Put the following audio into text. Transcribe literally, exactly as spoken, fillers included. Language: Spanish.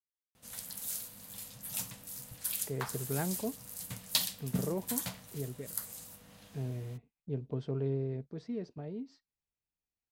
que es el blanco, el rojo y el verde. Eh, y el pozole, pues sí, es maíz